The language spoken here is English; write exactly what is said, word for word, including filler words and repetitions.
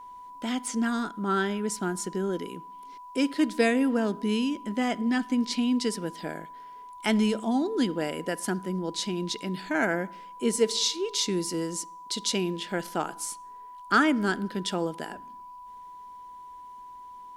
That's not my responsibility. It could very well be that nothing changes with her, and the only way that something will change in her is if she chooses to change her thoughts. I'm not in control of that.